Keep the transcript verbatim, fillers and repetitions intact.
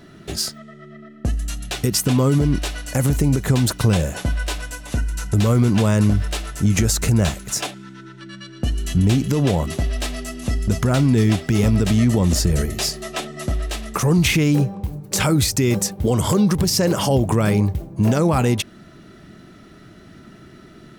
It's the moment everything becomes clear. The moment when you just connect. Meet the One, the brand new B M W One Series. Crunchy, toasted, one hundred percent whole grain, no added